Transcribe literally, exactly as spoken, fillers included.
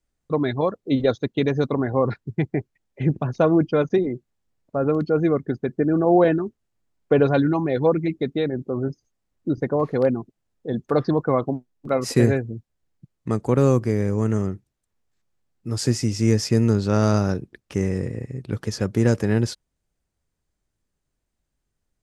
otro mejor y ya usted quiere ese otro mejor. Y pasa mucho así, pasa mucho así porque usted tiene uno bueno, pero sale uno mejor que el que tiene. Entonces, usted como que, bueno, el próximo que va a comprar es Sí, ese. me acuerdo que, bueno, no sé si sigue siendo ya que los que se aspira a tener